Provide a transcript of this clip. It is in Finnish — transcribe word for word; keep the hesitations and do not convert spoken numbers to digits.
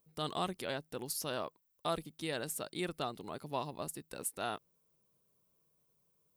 Tämä on arkiajattelussa ja arkikielessä irtaantunut aika vahvasti tästä